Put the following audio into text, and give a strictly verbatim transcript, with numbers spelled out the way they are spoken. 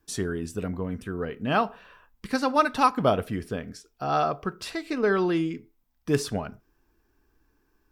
series that I'm going through right now because I want to talk about a few things, uh, particularly this one.